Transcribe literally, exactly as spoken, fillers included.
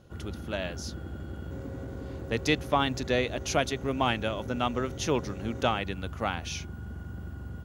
with flares. They did find today a tragic reminder of the number of children who died in the crash.